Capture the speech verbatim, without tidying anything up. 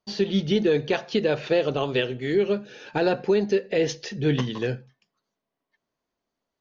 l'idée d'un quartier d'affaires d'envergure à la pointe est de l'île.